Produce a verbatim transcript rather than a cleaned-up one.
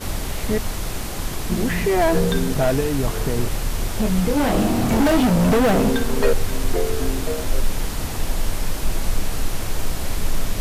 不是睇你ยกเองเห็นด้วยไม่เห็นด้วย